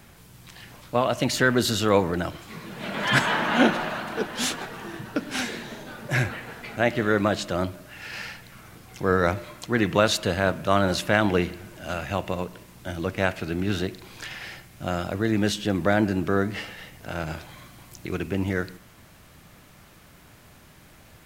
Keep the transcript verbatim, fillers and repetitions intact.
Well, I think services are over now. Thank you very much, Don. We're uh, really blessed to have Don and his family uh, help out and look after the music. Uh, I really miss Jim Brandenburg. Uh, he would have been here